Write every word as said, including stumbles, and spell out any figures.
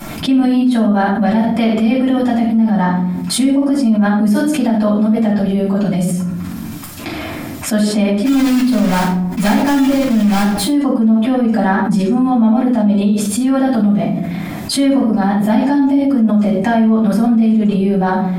キム委員長は笑ってテーブルを叩きながら、中国人は嘘つきだと述べたということです。そしてキム委員長は、在韓米軍は中国の脅威から自分を守るために必要だと述べ、中国が在韓米軍の撤退を望んでいる理由は、